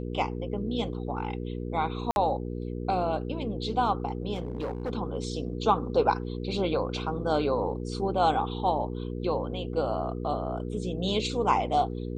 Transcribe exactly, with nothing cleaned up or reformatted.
擀那个面团，然后呃，因为你知道板面有不同的形状，对吧？就是有长的，有粗的，然后有那个呃自己捏出来的。